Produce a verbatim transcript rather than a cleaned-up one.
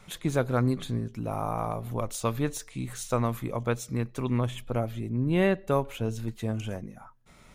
Polityki zagranicznej dla władz sowieckich stanowi obecnie trudność prawie nie do przezwyciężenia.